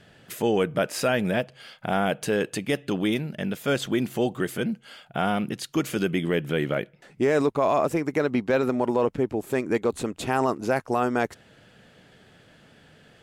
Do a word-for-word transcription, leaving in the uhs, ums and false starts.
forward. But saying that, uh, to to get the win, and the first win for Griffin, um, it's good for the Big Red V, mate. Yeah, look, I, I think they're going to be better than what a lot of people think. They've got some talent. Zach Lomax